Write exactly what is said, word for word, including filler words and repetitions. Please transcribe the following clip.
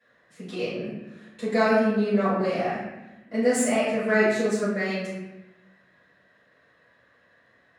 again, to go he knew not where. In this act of Rachel's remained